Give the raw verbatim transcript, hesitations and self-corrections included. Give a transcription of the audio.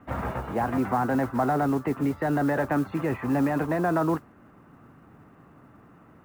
Iary Livandra Malala no teknisianina miaraka amintsika Jules Miandrinena nanolo